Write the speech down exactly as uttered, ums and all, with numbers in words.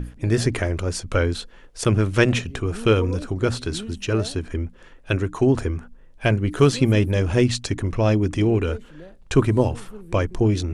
In this account, I suppose, some have ventured to affirm that Augustus was jealous of him and recalled him, and because he made no haste to comply with the order, took him off by poison.